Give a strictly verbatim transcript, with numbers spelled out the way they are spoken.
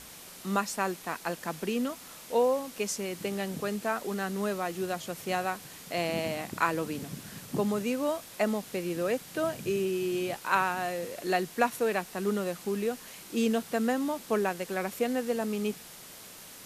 más alta al caprino o que se tenga en cuenta una nueva ayuda asociada eh, al ovino. Como digo, hemos pedido esto y a, la, el plazo era hasta el uno de julio y nos tememos por las declaraciones de la ministra